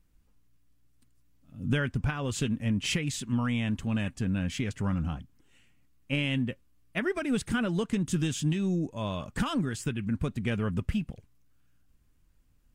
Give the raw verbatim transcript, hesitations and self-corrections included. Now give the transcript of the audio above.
They're at the palace and, and chase Marie Antoinette, and uh, she has to run and hide. And everybody was kind of looking to this new uh, Congress that had been put together of the people.